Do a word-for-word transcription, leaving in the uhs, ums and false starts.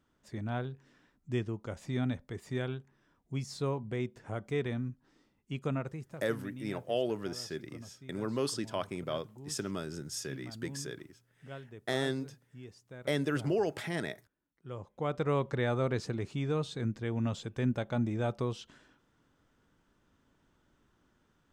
Nacional de Educación Especial Wiso Beit HaKerem y con artistas every you know all over the cities, and we're mostly talking about cinemas in cities, big cities, and and there's moral panic. Los cuatro creadores elegidos entre unos setenta candidatos